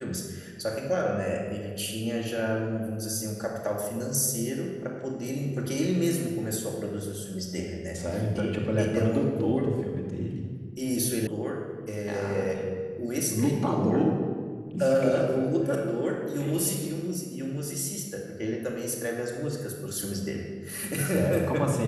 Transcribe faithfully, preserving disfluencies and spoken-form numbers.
filmes. Só que, é claro, né, ele tinha já um, vamos dizer assim, um capital financeiro para poder, porque ele mesmo começou a produzir os filmes dele, né? Sério? Então, tipo, ele é Ele é um produtor do filme dele. isso, ele é ator, é, Caraca. o escritor, Lutador? ah, o lutador e o, music, e, o, musi- e o musicista, porque ele também escreve as músicas para os filmes dele. Sério? Como assim?